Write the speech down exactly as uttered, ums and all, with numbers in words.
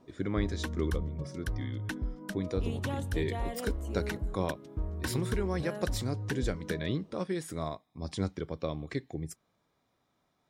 フルマに対してプログラミングをするっていうポイントだと思っていて、こう作った結果そのフルマやっぱ違ってるじゃんみたいなインターフェースが間違ってるパターンも結構見つか